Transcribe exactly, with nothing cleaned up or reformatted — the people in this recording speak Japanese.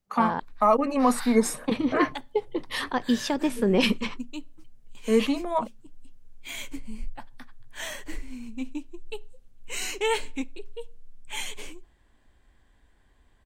か、あ、ウニも好きです。あ、一緒ですね。エビも。